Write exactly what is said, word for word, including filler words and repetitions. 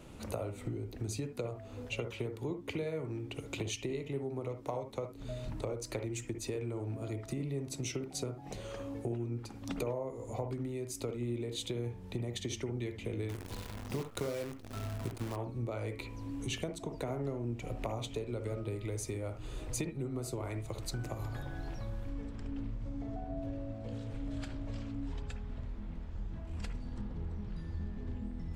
Tal führt. Man sieht da schon ein kleines Brückle und ein kleines Stegle, wo man da gebaut hat. Da jetzt gerade im Speziellen um Reptilien zum Schützen. Und da habe ich mich jetzt da die, letzte, die nächste Stunde ein bisschen durchgequält mit dem Mountainbike. Ist ganz gut gegangen und ein paar Stellen werden da gleich sehr, sind nicht mehr so einfach zum Fahren.